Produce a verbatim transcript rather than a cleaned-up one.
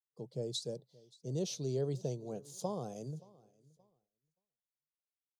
case that initially everything went fine,